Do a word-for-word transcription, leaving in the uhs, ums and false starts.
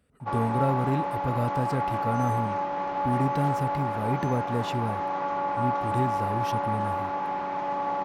डोंगरावरील अपघाताच्या ठिकाणाहून पीडितांसाठी वाईट वाटल्याशिवाय मी पुढे जाऊ शकलो नाही.